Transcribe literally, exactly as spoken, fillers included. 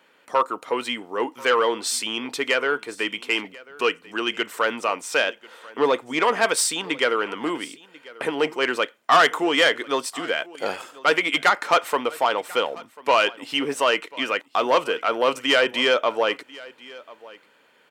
Parker Posey wrote their own scene together because they became like really good friends on set. And we're like, we don't have a scene together in the movie. And Linklater's like, all right, cool, yeah, let's do that. Ugh. I think it got cut from the final film, but he was like, he was like, I loved it. I loved the idea of like